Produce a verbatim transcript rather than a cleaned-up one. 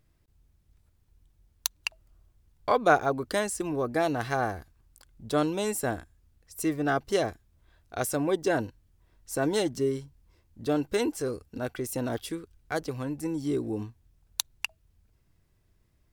Oba agokansi mu wɔ Ghana ha a, John Mensa, Stephen Appiah, Asamoah Gyan, Samia Gyei, John Pentil na Christian Atsu agye hɔn din yie wɔ mu.